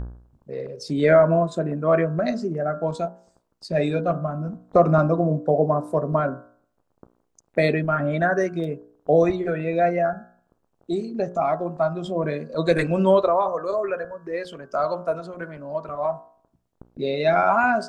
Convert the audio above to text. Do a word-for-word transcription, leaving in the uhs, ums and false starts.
Eh, sí llevamos saliendo varios meses y ya la cosa se ha ido tornando, tornando como un poco más formal. Pero imagínate que hoy yo llegué allá y le estaba contando sobre, o que tengo un nuevo trabajo, luego hablaremos de eso, le estaba contando sobre mi nuevo trabajo. Y ella, ah,